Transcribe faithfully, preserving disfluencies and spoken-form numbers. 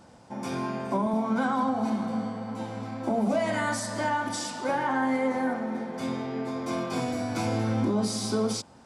Oh no, when I stopped trying was so